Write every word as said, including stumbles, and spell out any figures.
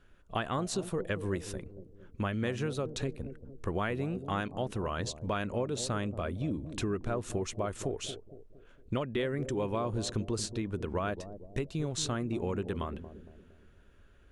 I answer for everything. My measures are taken, providing I am authorized by an order signed by you to repel force by force. Not daring to avow his complicity with the riot, Pétion signed the order demanded.